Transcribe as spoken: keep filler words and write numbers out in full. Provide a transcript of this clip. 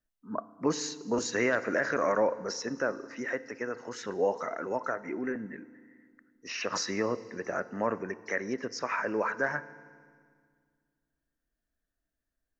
ما- بص بص هي في الاخر اراء، بس انت في حته كده تخص الواقع. الواقع بيقول ان ال- الشخصيات بتاعت مارفل اتكريتت صح لوحدها.